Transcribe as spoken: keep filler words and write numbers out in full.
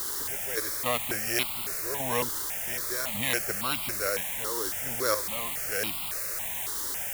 Way to start the year to the grow room. Came down here at the merchandise show, as you well know, Jay.